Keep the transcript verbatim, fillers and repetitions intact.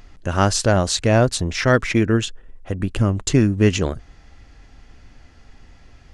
The hostile scouts and sharpshooters had become too vigilant.